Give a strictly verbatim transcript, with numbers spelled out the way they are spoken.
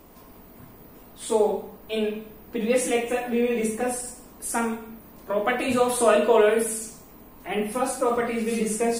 So in previous lecture we will discuss some properties of soil colloids, and first properties we discussed